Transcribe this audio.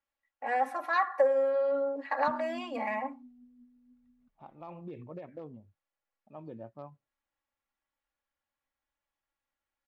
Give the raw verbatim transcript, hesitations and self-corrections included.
À, xuất phát từ Hạ Long đi nhỉ. Hạ Long biển có đẹp đâu nhỉ? Hạ Long biển đẹp không?